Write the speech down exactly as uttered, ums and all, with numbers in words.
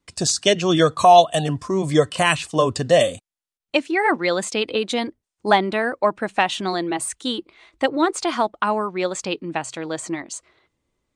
to schedule your call and improve your cash flow today. If you're a real estate agent, lender, or professional in Mesquite that wants to help our real estate investor listeners,